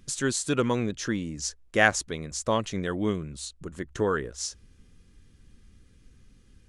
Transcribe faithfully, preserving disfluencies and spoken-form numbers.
Sisters stood among the trees, gasping and staunching their wounds, but victorious.